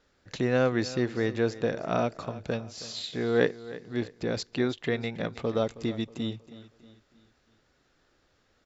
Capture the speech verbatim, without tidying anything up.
Cleaners receive wages that are commensurate with their skills, training and productivity.